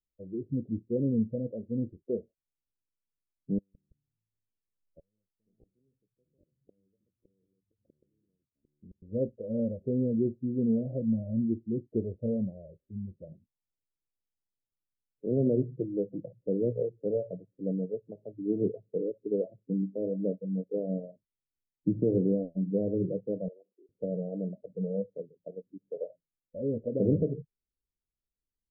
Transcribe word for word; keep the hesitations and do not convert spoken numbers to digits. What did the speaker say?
باسم كريستيانو من سنة ألفين وستاشر. بالظبط اه رافينيا جه سيزون واحد مع هانز فليك كده سوا مع عشرين سنة. انا ماليش في ال- في الاحصائيات أوي بصراحه، بس لما بسمع حد بيقول الاحصائيات كده بحس ان فعلا لا، ده الموضوع فيه شغل يعني، ده راجل اتابع على نفسه فعلا عمل لحد ما يوصل للحاجات دي بصراحه. ايوه طب طبعا. انت